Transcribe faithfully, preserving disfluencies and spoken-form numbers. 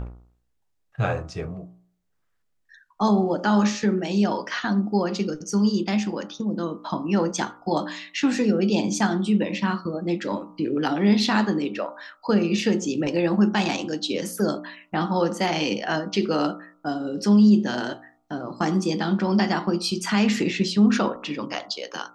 看节目。哦，我倒是没有看过这个综艺，但是我听我的朋友讲过，是不是有一点像剧本杀和那种，比如狼人杀的那种，会涉及每个人会扮演一个角色，然后在呃这个呃综艺的呃环节当中，大家会去猜谁是凶手这种感觉的。